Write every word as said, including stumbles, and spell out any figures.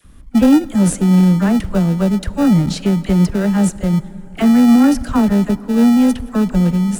Dame Ilse knew right well what a torment she had been to her husband, and remorse caught her the gloomiest forebodings.